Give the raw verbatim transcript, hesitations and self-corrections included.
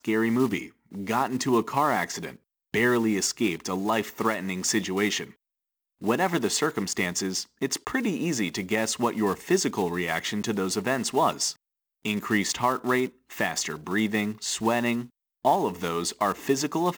Scary movie. Got into a car accident. Barely escaped a life-threatening situation. Whatever the circumstances, it's pretty easy to guess what your physical reaction to those events was. Increased heart rate, faster breathing, sweating, all of those are physical